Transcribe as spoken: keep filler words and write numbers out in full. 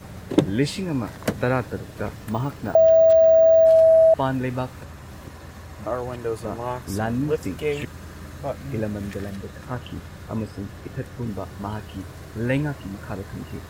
ꯂꯤꯁꯤꯡ ꯑꯃ ꯇꯔꯥꯇꯔꯨꯛꯇ ꯃꯍꯥꯛꯅ ꯄꯥꯟꯂꯩꯕꯥꯛꯇ ꯂꯥꯟꯃꯤꯁꯤꯡ ꯏꯂꯃꯟ ꯗꯂꯟꯗ ꯊꯥꯈꯤ ꯑꯃꯁꯨꯡ ꯏꯊꯠ ꯄꯨꯝꯕ ꯃꯍꯥꯛꯀꯤ ꯂꯩꯉꯥꯛꯀꯤ ꯃꯈꯥꯗ ꯊꯝꯈꯤ꯫